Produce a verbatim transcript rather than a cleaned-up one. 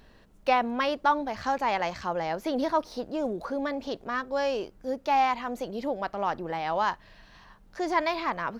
แกไม่ต้องไปเข้าใจอะไรเขาแล้วสิ่งที่เขาคิดอยู่คือมันผิดมากเว้ยคือแกทำสิ่งที่ถูกมาตลอดอยู่แล้วอะคือฉันในฐานะ